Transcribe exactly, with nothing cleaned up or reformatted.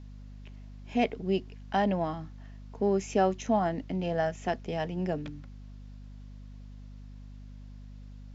Hedwig Anuar, Koh Seow Chuan and Neila Sathyalingam.